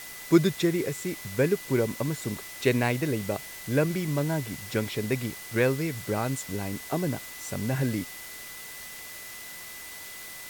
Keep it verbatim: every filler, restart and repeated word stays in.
ꯄꯨꯗꯨꯆꯦꯔꯤ ꯑꯁꯤ ꯚꯦꯂꯨꯞꯄꯨꯔꯝ ꯑꯃꯁꯨꯡ ꯆꯦꯟꯅꯥꯏꯗ ꯂꯩꯕ ꯂꯝꯕꯤ ꯃꯉꯥꯒꯤ ꯖꯪꯁꯟꯗꯒꯤ ꯔꯦꯜꯋꯦ ꯕ꯭ꯔꯥꯟꯆ ꯂꯥꯏꯟ ꯑꯃꯅ ꯁꯝꯅꯍꯜꯂꯤ꯫